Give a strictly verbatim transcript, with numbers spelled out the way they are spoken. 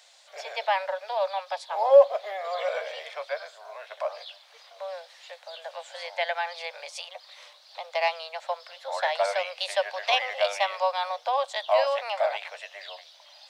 C'était pas un rondeau, non, pas ça. Oh, ils chantaient dessous, je sais pas. Oui, je sais pas, on faisait tellement les imbéciles. Maintenant, ils ne font plus tout ça. Ils sont qui se putain, ils s'en vont en auto, c'est tout. Ah, c'est pas que c'était joli.